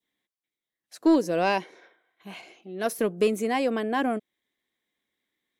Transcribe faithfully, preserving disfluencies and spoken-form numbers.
Scusalo, eh. eh il nostro benzinaio Mannaro